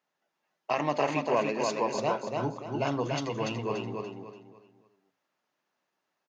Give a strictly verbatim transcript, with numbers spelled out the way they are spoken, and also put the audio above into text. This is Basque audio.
Arma trafikoa legezkoa bada, guk lan logistikoa egingo dugu.